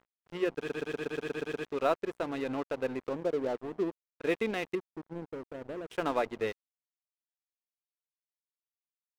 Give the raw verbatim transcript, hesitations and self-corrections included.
ಈ ದೃಷ್ಟಿ ರಾತ್ರಿ ಸಮಯ ನೋಟದಲ್ಲಿ ತೊಂದರೆಯಾಗುವುದು ರೆಟಿನೈಟಿಸ್ ಪಿಗ್ಮೆಂಟೋಸಾದ ಲಕ್ಷಣವಾಗಿದೆ.